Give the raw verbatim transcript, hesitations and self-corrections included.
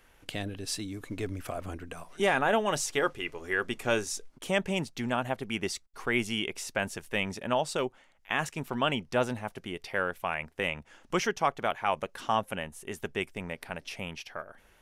candidacy, you can give me five hundred dollars. Yeah, and I don't want to scare people here because campaigns do not have to be this crazy expensive things. And also, asking for money doesn't have to be a terrifying thing. Bushra talked about how the confidence is the big thing that kind of changed her.